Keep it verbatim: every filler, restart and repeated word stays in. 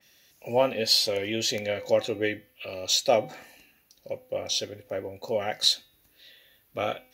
One is uh, using a quarter wave uh, stub of uh, seventy-five ohm coax, but